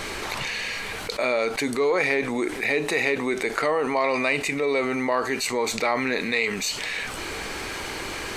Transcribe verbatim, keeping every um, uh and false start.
uh, to go ahead with, head-to-head with the current model nineteen eleven market's most dominant names.